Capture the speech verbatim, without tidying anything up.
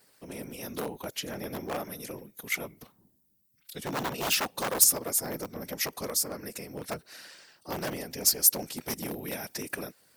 milyen, milyen dolgokat csinálni, hanem valamennyire logikusabb. Úgyhogy mondom, én sokkal rosszabbra számítottam, nekem sokkal rosszabb emlékeim voltak, ami nem jelenti azt, hogy a Stone Keep egy jó játék lenne.